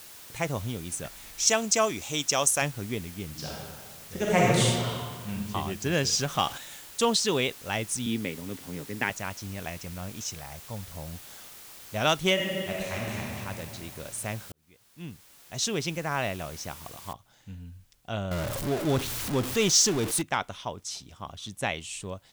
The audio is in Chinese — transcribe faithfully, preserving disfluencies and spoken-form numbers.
title 很有意思，香蕉与黑胶三合院的院长，这个 title 是嗯，好，真的是好。钟世维来自于美浓的朋友，跟大家今天来节目当中一起来共同聊聊天，来谈谈他的这个三合院。嗯，来世维先跟大家来聊一下好了哈。嗯，呃，我我我对世维最大的好奇哈，是在于说